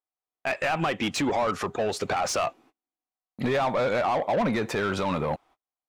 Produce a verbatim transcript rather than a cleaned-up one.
that might be too hard for Poles to pass up. Yeah, I, I, I want to get to Arizona, though.